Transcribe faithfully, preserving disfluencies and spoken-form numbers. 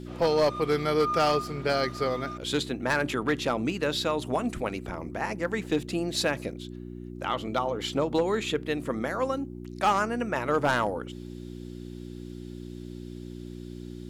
pull up with another thousand bags on it. Assistant Manager Rich Almeida sells one twenty-pound bag every fifteen seconds. one thousand dollar snowblowers shipped in from Maryland, gone in a matter of hours.